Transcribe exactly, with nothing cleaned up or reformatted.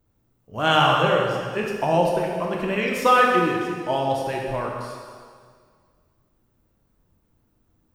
Wow, there is. It's all state. On the Canadian side, it is all state parks.